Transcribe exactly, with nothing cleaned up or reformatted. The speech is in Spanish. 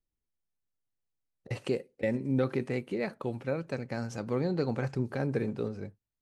Es que en lo que te quieras comprar te alcanza. ¿Por qué no te compraste un Country entonces?